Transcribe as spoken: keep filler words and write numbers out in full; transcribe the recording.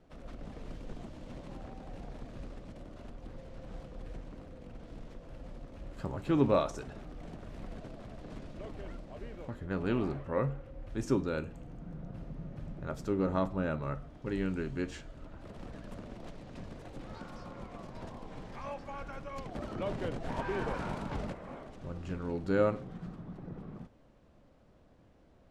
Come on, kill the bastard. Fucking hell, he wasn't pro. He's still dead. And I've still got half my ammo. What are you gonna do, bitch? One general down.